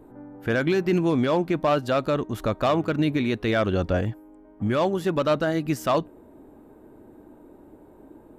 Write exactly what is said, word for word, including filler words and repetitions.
फिर अगले दिन वो म्योंग के पास जाकर उसका काम करने के लिए तैयार हो जाता है। म्योंग उसे बताता है कि साउथ